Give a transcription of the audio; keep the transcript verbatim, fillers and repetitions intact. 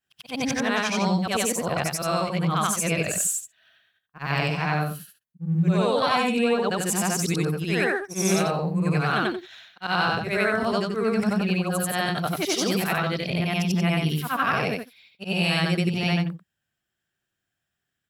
international physical capital in Las Vegas. I have no idea what this has to do with here, so moving on. Uh, Beryl Brewing Company was then officially founded in nineteen ninety-five and began